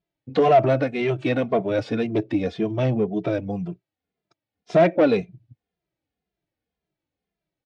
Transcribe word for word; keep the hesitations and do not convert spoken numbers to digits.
toda la plata que ellos quieran para poder hacer la investigación más hueputa del mundo. ¿Sabes cuál es?